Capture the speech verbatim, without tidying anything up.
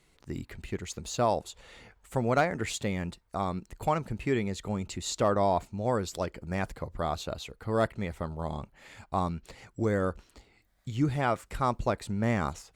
the computers themselves. From what I understand, um, the quantum computing is going to start off more as like a math coprocessor. Correct me if I'm wrong, um, where you have complex math